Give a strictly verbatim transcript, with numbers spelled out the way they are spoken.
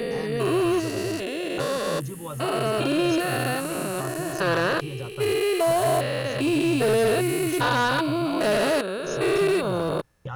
जाता है।